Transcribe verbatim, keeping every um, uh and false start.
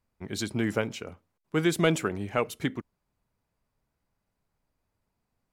is his new venture. With his mentoring, he helps people